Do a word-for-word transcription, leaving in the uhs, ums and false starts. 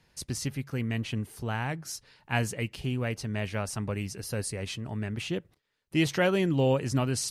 specifically mentioned flags as a key way to measure somebody's association or membership. The Australian law is not as